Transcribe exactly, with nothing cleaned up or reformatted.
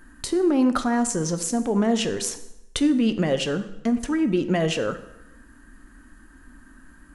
Two main classes of simple measures, two-beat measure and three-beat measure.